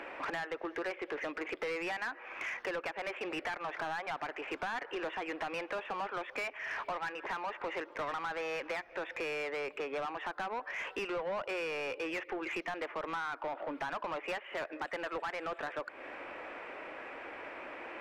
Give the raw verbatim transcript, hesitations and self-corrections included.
General de Cultura, Institución Príncipe de Viana, que lo que hacen es invitarnos cada año a participar, y los ayuntamientos somos los que organizamos pues el programa de, de actos que, de, que llevamos a cabo, y luego eh, ellos publicitan de forma conjunta, ¿no? Como decías, va a tener lugar en otras localidades.